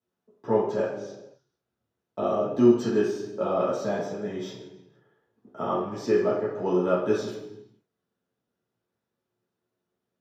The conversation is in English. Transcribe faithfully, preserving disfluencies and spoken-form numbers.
protests uh, due to this uh, assassination. Um, let me see if I can pull it up. This is